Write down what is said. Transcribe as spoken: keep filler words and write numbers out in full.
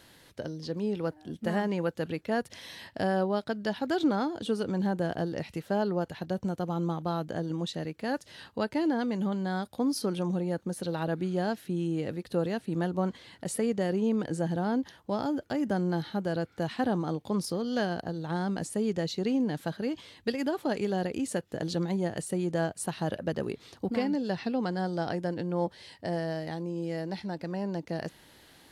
الجميل والتهاني والتبريكات. آه وقد حضرنا جزء من هذا الاحتفال وتحدثنا طبعا مع بعض المشاركات، وكان منهن قنصل جمهورية مصر العربية في فيكتوريا في ملبون السيدة ريم زهران، وأيضا حضرت حرم القنصل العام السيدة شيرين فخري، بالإضافة إلى رئيسة الجمعية السيدة سحر بدوي. وكان نعم. الحلو منال أيضا أنه آه يعني نحن كمان ك